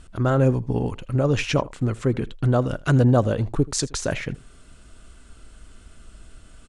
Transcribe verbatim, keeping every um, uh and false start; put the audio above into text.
A man overboard, another shot from the frigate, another and another in quick succession.